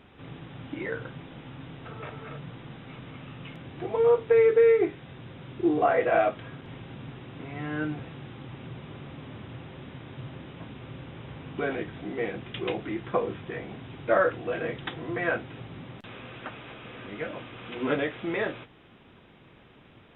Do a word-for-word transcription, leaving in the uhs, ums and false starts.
here. Come on, baby. Light up. And Linux Mint will be posting. Start Linux Mint. There you go. Linux Mint.